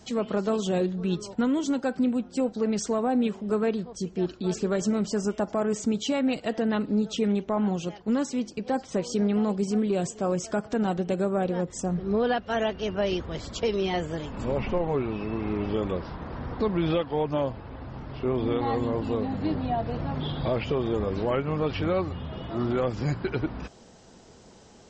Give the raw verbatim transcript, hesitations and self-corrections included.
продолжают бить. Нам нужно как-нибудь теплыми словами их уговорить теперь. Если возьмемся за топоры с мечами, это нам ничем не поможет. У нас ведь и так совсем немного земли осталось. Как-то надо договариваться. Ну а что может сделать? Это беззаконно. Все сделано. А что сделать? Войну начинать?